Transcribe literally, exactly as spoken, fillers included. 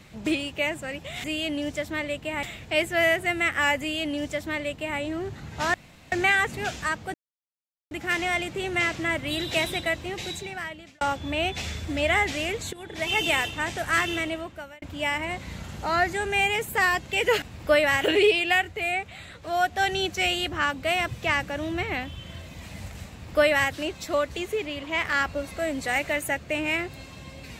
ठीक है, सॉरी जी, ये न्यू चश्मा लेके आई, इस वजह से मैं आज ये न्यू चश्मा लेके आई हूँ। और मैं आज आपको दिखाने वाली थी मैं अपना रील कैसे करती हूँ। पिछली वाली ब्लॉग में मेरा रील शूट रह गया था, तो आज मैंने वो कवर किया है। और जो मेरे साथ के जो कोई बार रीलर थे वो तो नीचे ही भाग गए, अब क्या करूँ मैं। कोई बात नहीं, छोटी सी रील है, आप उसको एंजॉय कर सकते हैं।